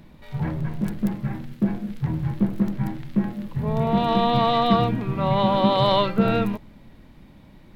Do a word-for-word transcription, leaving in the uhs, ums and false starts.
Come, love them